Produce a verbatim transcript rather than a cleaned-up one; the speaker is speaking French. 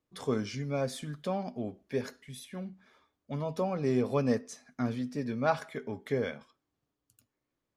Outre Juma Sultan aux percussions, on entend les Ronettes, invités de marque aux chœurs.